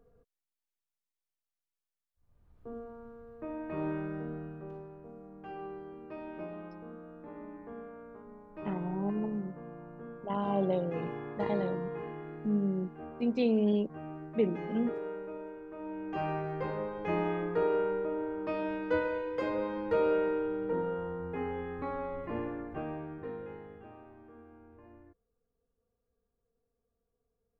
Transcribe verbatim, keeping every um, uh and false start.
อา ได้เลย ได้เลย อืม จริง ๆ บิ่ม